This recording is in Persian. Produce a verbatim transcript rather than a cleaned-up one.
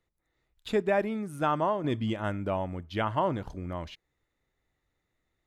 که در این زمان بی اندام و جهان خوناش